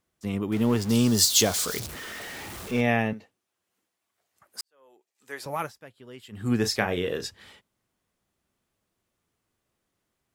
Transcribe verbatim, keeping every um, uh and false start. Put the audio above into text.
name, but we know his name is Jeffrey. And so there's a lot of speculation who this guy is.